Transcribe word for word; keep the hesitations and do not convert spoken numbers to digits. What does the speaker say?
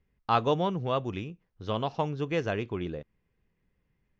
আগমন হোৱা বুলি জনসংযোগে জাৰি কৰিলে